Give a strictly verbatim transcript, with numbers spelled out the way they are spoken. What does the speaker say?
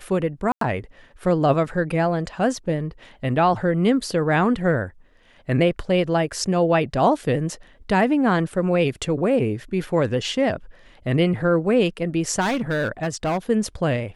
footed bride, for love of her gallant husband, and all her nymphs around her. And they played like snow-white dolphins, diving on from wave to wave before the ship, and in her wake and beside her as dolphins play.